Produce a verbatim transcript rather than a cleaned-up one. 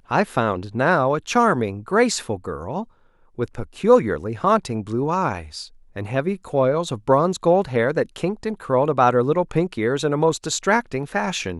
I found now a charming, graceful girl with peculiarly haunting blue eyes and heavy coils of bronze gold hair that kinked and curled about her little pink ears in a most distracting fashion.